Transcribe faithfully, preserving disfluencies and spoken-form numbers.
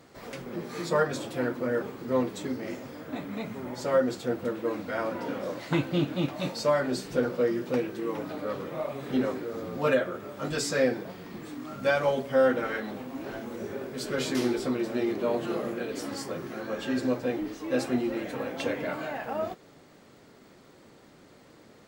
Sorry, Mister Turnplayer, we're going to Tubby. Sorry, Mister Turnplayer, we're going to Ballot. Sorry, Mister Turnplayer, you're playing a duo with the drummer. You know, whatever. I'm just saying, that old paradigm, especially when somebody's being indulgent and it's this like, you know, machismo thing, that's when you need to like check out.